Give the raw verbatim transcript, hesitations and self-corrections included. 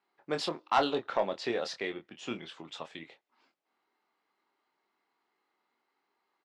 men som aldrig kommer til at skabe betydningsfuld trafik.